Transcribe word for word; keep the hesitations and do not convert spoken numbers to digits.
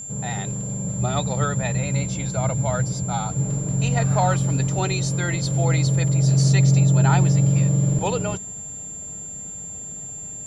And my Uncle Herb had A and H Used Auto Parts. Uh, he had cars from the twenties, thirties, forties, fifties, and sixties when I was a kid. Bullet nose